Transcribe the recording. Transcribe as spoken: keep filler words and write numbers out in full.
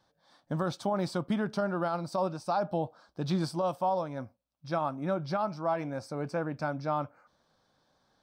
In verse twenty, so Peter turned around and saw the disciple that Jesus loved following him, John. You know, John's writing this, so it's every time John